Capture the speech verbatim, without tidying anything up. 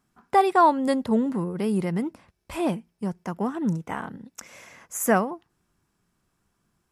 앞다리가 없는 동물의 이름은 패였다고 합니다. So,